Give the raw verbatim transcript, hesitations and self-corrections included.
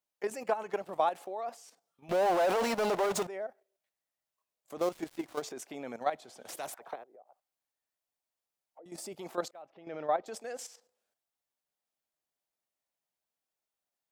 Isn't God going to provide for us more readily than the birds of the air? For those who seek first his kingdom and righteousness, that's the caveat. Are you seeking first God's kingdom and righteousness?